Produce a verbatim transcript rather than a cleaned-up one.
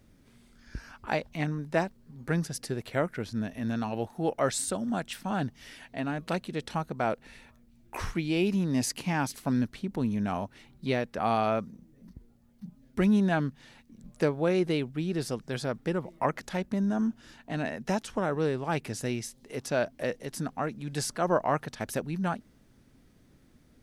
I and that brings us to the characters in the in the novel, who are so much fun. And I'd like you to talk about creating this cast from the people you know, yet uh, bringing them. The way they read is a, there's a bit of archetype in them, and uh, that's what I really like. Is they it's a it's an art you discover archetypes that we've not